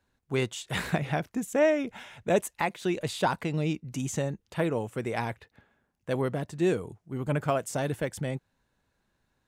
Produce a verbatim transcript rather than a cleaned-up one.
which I have to say, that's actually a shockingly decent title for the act that we're about to do. We were going to call it Side Effects Man.